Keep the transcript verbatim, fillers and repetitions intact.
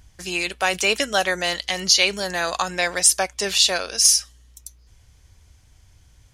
Reviewed by David Letterman and Jay Leno on their respective shows.